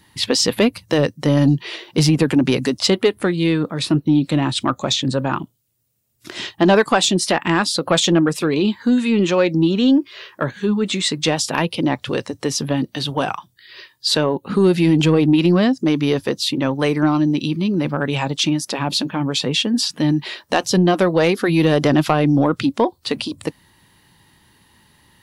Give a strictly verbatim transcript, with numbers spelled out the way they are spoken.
specific that then is either going to be a good tidbit for you or something you can ask more questions about. Another questions to ask. So question number three, who have you enjoyed meeting, or who would you suggest I connect with at this event as well? So who have you enjoyed meeting with? Maybe if it's, you know, later on in the evening, they've already had a chance to have some conversations, then that's another way for you to identify more people to keep the